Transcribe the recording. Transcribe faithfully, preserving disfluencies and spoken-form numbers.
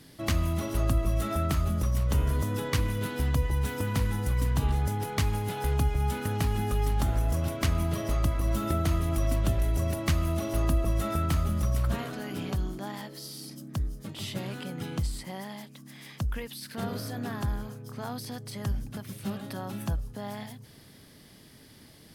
Creeps closer now, closer to the foot of the bed.